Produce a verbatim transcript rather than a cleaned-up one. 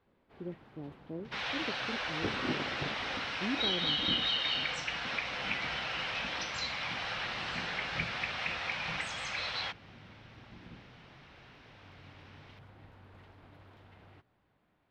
für das Zwerchfell und das den Eis wie bei einem